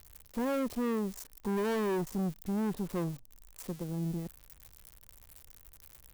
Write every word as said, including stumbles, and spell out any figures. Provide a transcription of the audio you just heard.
"There it is, glorious and beautiful," said the reindeer.